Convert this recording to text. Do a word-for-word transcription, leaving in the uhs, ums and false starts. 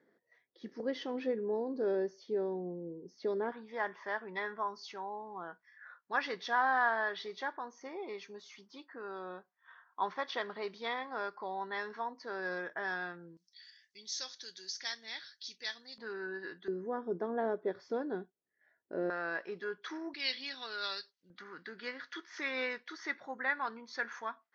qui pourrait changer le monde euh, si on, si on arrivait à le faire, une invention. euh. Moi, j'ai déjà, j'ai déjà pensé et je me suis dit que, en fait, j'aimerais bien euh, qu'on invente euh, un- une sorte de scanner qui permet de, de voir dans la personne euh, et de tout guérir, euh, de, de guérir toutes ces, tous ces problèmes en une seule fois.